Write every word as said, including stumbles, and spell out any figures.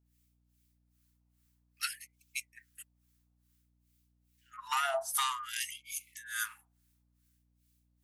والله يا اسطى يعني